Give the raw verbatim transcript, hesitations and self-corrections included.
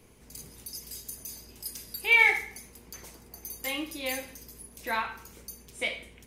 Here. Thank you. Drop. Sit.